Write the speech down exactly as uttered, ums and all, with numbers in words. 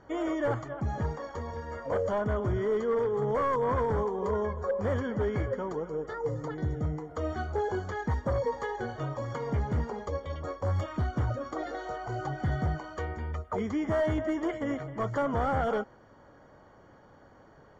وطانا ويو ملبيك وغطي إذي غايب ذحي وكمارا